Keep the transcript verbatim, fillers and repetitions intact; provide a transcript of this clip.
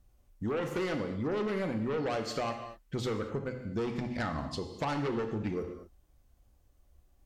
Your family, your land, and your livestock deserve equipment they can count on. So find your local dealer.